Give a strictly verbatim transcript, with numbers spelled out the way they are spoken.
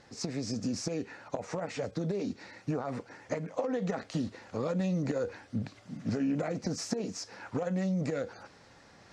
Specificity, say, of Russia today. You have an oligarchy running uh, the United States, running uh,